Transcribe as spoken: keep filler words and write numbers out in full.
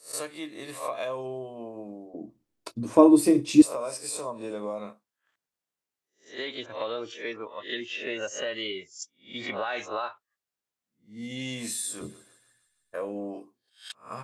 Só que ele fa... é o... Fala do cientista. Ah, esqueci o nome dele agora. Ele que tá falando, que fez, ele que fez a série Big Blinders lá. Isso. É o... Ah,